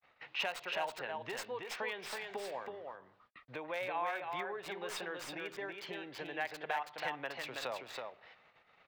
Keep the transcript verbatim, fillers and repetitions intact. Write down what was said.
Chester, Chester Elton. Elton. This will this transform, transform the way the our way viewers, our viewers and listeners lead their teams in the next about ten minutes or so.